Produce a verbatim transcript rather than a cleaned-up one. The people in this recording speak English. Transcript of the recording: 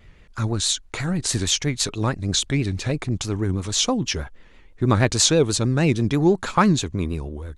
I was carried through the streets at lightning speed and taken to the room of a soldier, whom I had to serve as a maid and do all kinds of menial work.